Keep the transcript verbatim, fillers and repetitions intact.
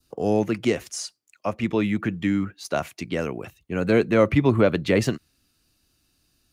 all the gifts of people you could do stuff together with. You know, there there are people who have adjacent